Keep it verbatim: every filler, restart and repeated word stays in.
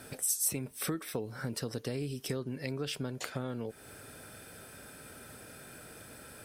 seemed fruitful until the day he killed an Englishman colonel.